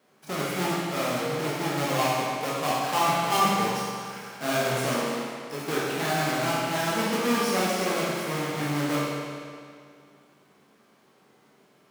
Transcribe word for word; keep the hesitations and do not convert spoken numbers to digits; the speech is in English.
So the food, uh, the food number off the called compost. And so if they're canned or not canned, the food is like sort of